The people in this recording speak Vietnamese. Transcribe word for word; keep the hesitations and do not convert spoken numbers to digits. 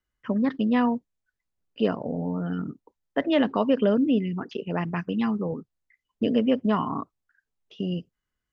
thống nhất với nhau, kiểu ờ, tất nhiên là có việc lớn thì bọn chị phải bàn bạc với nhau rồi, những cái việc nhỏ thì